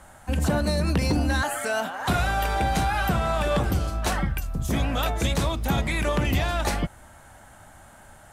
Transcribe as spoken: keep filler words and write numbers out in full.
저는 빛났어. 춤 멋지고 다 길올려.